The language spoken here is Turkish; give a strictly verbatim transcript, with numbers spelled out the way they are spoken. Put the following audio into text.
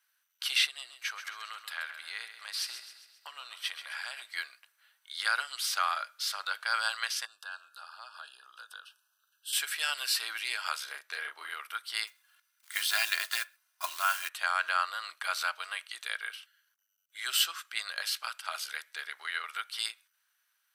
Kişinin çocuğunu terbiye etmesi, onun için her gün yarım sağ sadaka vermesinden daha hayırlıdır. Süfyan-ı Sevri Hazretleri buyurdu ki, güzel edep Allahü Teala'nın gazabını giderir. Yusuf bin Esbat Hazretleri buyurdu ki,